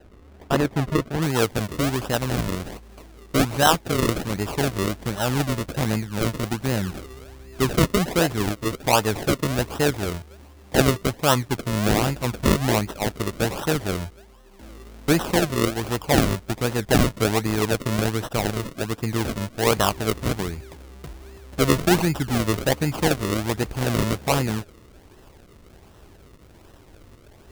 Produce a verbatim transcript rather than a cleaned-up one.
Other can take anywhere from three to seven years. The exact duration of the surgery can only be determined once it begins. The second surgery is part of second leg surgery, and is performed between nine and twelve months after the first surgery. This surgery is required because it demonstrated the open more restorative of the condition for adaptive recovery. The decision to do the second surgery will determine the findings